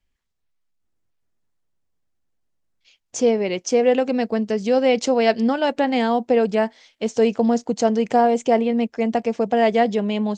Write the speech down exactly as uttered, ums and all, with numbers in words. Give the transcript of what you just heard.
Chévere, chévere lo que me cuentas. Yo de hecho voy a, no lo he planeado, pero ya estoy como escuchando y cada vez que alguien me cuenta que fue para allá, yo me emociono.